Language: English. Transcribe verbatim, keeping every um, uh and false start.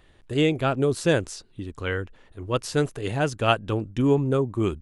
They ain't got no sense, he declared, and what sense they has got don't do 'em no good.